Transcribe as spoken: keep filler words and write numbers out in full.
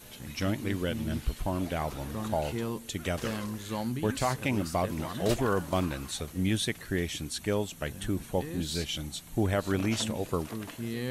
a jointly written and performed album called Together. We're talking about an overabundance of music creation skills by two folk musicians who have released over